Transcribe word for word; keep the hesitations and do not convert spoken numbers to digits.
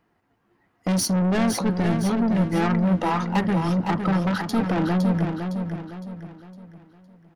Elles sont l'œuvre d'un homme nommé Almobar Adawi, encore marqué par l'anonymat.